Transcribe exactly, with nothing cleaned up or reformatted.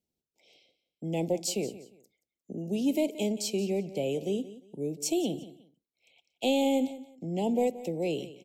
Number two, weave it into your daily routine. And number three,